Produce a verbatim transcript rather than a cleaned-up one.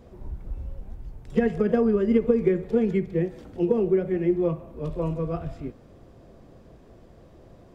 Judge Badawi waziri kwa ige kwa Egypt, ongo ngula pia naimbo wa kwa mpaba Asia.